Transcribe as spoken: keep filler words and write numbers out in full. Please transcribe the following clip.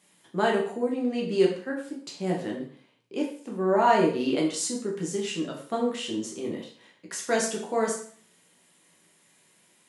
might accordingly be a perfect heaven if the variety and superposition of functions in it, expressed, of course,